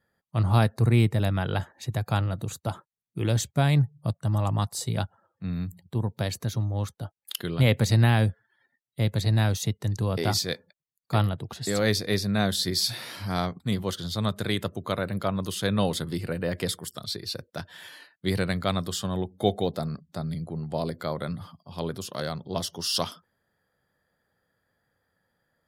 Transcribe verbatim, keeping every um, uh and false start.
on haettu riitelemällä sitä kannatusta ylöspäin, ottamalla matsia mm. turpeesta sun muusta. Kyllä. Niin eipä se näy, eipä se näy sitten tuota se, kannatuksessa. Joo, ei se, ei se näy siis, äh, niin voisiko sen sanoa, että riitapukareiden kannatus ei nouse vihreiden ja keskustan siis, että vihreiden kannatus on ollut koko tämän, tämän niin kuin vaalikauden hallitusajan laskussa.